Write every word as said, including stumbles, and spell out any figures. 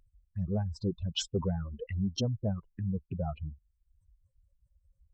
At last it touched the ground, and he jumped out and looked about him.